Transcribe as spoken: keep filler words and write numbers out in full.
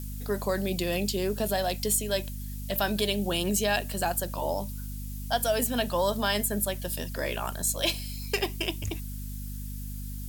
record me doing too, because I like to see like if I'm getting wings yet, because that's a goal. That's always been a goal of mine since like the fifth grade, honestly.